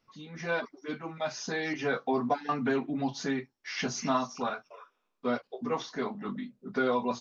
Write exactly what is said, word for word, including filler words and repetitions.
tím, že uvědomme si, že Orbán byl u moci šestnáct let. To je obrovské období. To je vlastně